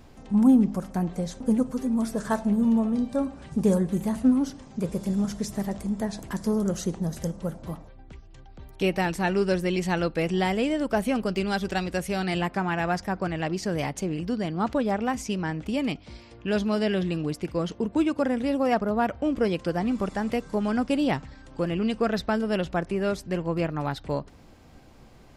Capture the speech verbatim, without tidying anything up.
muy importantes, que no podemos dejar ni un momento de olvidarnos de que tenemos que estar atentas a todos los signos del cuerpo. ¿Qué tal? Saludos de Elisa López. La Ley de Educación continúa su tramitación en la Cámara Vasca con el aviso de H. Bildu de no apoyarla si mantiene los modelos lingüísticos. Urkullu corre el riesgo de aprobar un proyecto tan importante como no quería, con el único respaldo de los partidos del gobierno vasco.